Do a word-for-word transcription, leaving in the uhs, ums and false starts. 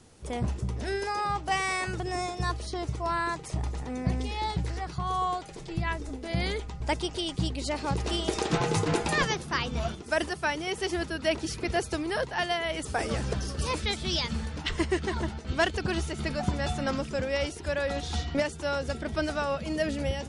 No, bębny na przykład. Takie grzechotki jakby. Takie kijki, grzechotki. Nawet fajne. Bardzo fajnie, jesteśmy tu do jakichś piętnaście minut, ale jest fajnie. Jeszcze żyjemy. Warto korzystać z tego, co miasto nam oferuje i skoro już miasto zaproponowało inne brzmienia,